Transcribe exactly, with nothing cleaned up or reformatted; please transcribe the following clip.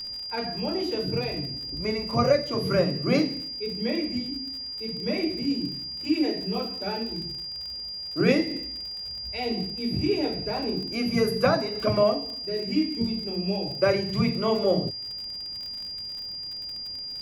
Admonish a friend. Meaning correct your friend. Read. It may be, it may be he had not done it. Read. And if he have done it. If he has done it, come on. That he do it no more. That he do it no more.